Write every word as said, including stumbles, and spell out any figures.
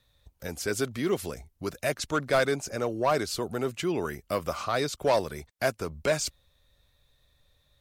and says it beautifully with expert guidance and a wide assortment of jewelry of the highest quality at the best